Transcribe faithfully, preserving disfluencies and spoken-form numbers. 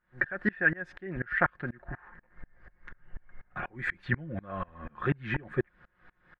Gratiféria, est-ce qu'il y a une charte du coup? Alors oui, effectivement, on a rédigé en fait